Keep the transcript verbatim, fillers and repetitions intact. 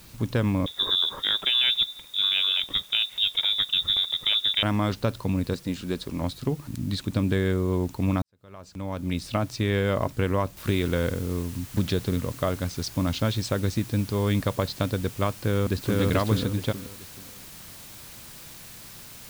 Putem Am ajutat comunități din județul nostru. Discutăm de Comuna Săcălați. Noua administrație a preluat frâiele bugetului local, ca să spun așa, și s-a găsit într-o incapacitate de plată destul de gravă și atunci